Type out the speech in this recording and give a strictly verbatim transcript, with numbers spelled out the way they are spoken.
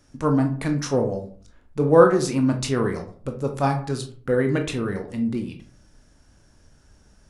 Government control. The word is immaterial, but the fact is very material indeed.